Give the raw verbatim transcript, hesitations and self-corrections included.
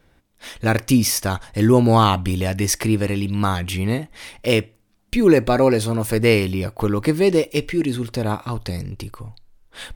L'artista è l'uomo abile a descrivere l'immagine e più le parole sono fedeli a quello che vede e più risulterà autentico.